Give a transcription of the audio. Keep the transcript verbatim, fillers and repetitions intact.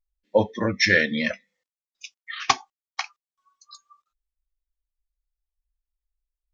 o progenie.